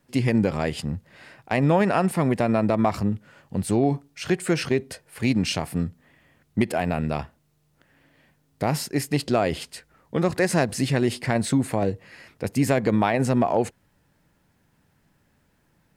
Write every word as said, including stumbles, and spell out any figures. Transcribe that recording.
die Hände reichen, einen neuen Anfang miteinander machen und so Schritt für Schritt Frieden schaffen, miteinander. Das ist nicht leicht und auch deshalb sicherlich kein Zufall, dass dieser gemeinsame Auftrag